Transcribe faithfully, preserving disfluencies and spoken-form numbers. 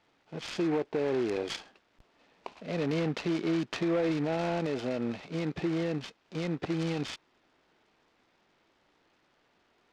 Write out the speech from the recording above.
Let's see what that is. And an N T E two eighty-nine is an N P N N P N